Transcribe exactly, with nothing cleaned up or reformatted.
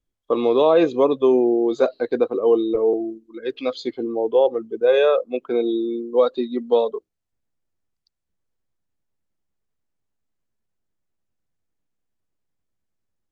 فالموضوع عايز برضو زقة كده في الأول. لو لقيت نفسي في الموضوع من البداية ممكن الوقت يجيب بعضه.